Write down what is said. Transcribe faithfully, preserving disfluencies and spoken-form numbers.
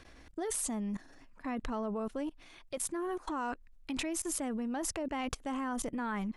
"Listen," cried Paula woefully. "It's nine o'clock, and Teresa said we must go back to the house at nine.